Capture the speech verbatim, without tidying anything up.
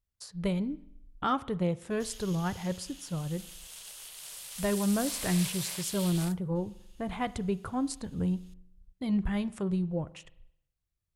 Then, after their first delight had subsided, they were most anxious to sell an article that had to be constantly and painfully watched.